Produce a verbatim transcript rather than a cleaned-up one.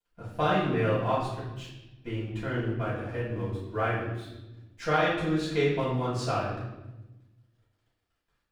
A fine male ostrich, being turned by the headmost riders, tried to escape on one side.